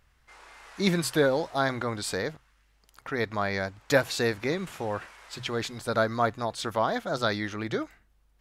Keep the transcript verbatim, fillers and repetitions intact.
Even still, I'm going to save. Create my uh, death save game for situations that I might not survive, as I usually do.